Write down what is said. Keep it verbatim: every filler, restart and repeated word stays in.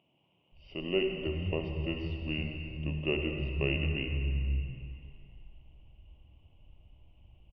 Select the fastest way to Garden Spider Bay.